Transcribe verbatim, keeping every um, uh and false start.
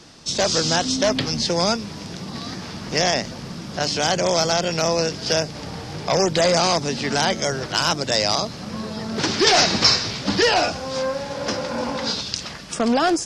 Stuff and matched up and so on. Yeah, that's right. Oh, well, I don't know. It's a whole day off, as you like, or half a day off. Yeah! Yeah! From Lance